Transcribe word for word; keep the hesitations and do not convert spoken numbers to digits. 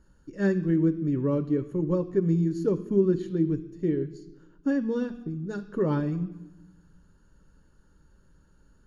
Be angry with me, Raghya, for welcoming you so foolishly with tears. I am laughing, not crying.